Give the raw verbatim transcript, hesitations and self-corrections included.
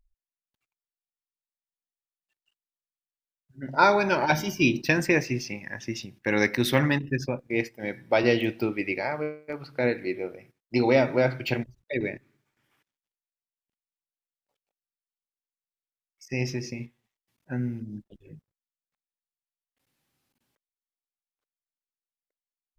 Ah, bueno, así sí, chance así sí, así sí. Pero de que usualmente eso, este, me vaya a YouTube y diga, ah, voy a buscar el video de. Digo, voy a, voy a escuchar música y voy a- Sí, sí, sí. Mm,